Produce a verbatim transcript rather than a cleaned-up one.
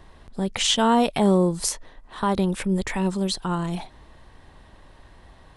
like shy elves hiding from the traveler's eye.